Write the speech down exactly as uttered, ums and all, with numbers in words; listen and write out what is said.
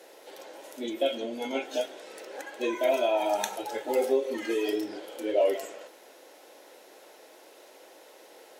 militar de una marcha dedicada a, al recuerdo del, de la O I C.